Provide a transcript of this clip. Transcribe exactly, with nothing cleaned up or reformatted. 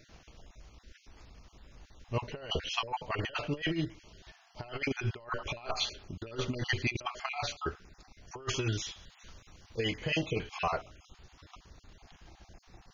Okay, so I guess maybe having the dark pots does make it heat up faster versus a painted pot.